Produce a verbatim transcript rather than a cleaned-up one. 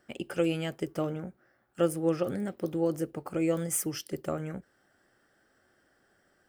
i krojenia tytoniu, rozłożony na podłodze pokrojony susz tytoniu,